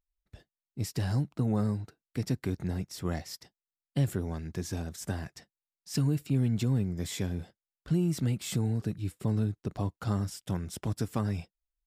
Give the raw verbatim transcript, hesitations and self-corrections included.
is to help the world get a good night's rest. Everyone deserves that. So if you're enjoying the show, please make sure that you followed the podcast on Spotify,